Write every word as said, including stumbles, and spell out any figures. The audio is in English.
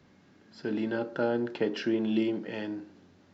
Selena Tan Catherine Lim and